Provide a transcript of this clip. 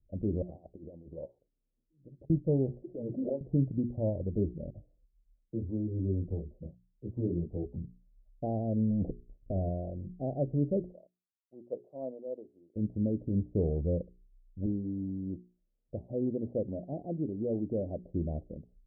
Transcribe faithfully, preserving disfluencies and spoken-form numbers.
and people are happy when we've lost. People, you know, wanting to be part of the business is really, really important to me. It's really important. And um, and so we take we put time and energy into making sure that we behave in a certain way. And, and you know, yeah, we go have two marathons.